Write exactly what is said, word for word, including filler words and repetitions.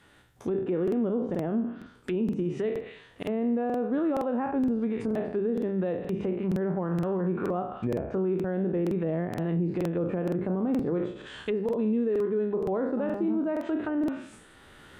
with Gilly and little Sam being seasick, and uh, really all that happens is we get some exposition that he's taking her to Hornhill, where he grew up, yeah. to leave her and the baby there, and then he's going to go try to become a maester, which is what we knew they were doing before, so that scene was actually kind of